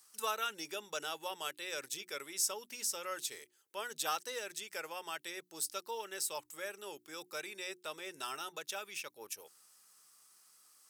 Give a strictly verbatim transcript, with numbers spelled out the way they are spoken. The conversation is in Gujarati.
દ્વારા નિગમ બનાવવા માટે અરજી કરવી સૌથી સરળ છે, પણ જાતે અરજી કરવા માટે પુસ્તકો અને સોફ્ટવેરનો ઉપયોગ કરીને તમે નાણાં બચાવી શકો છો.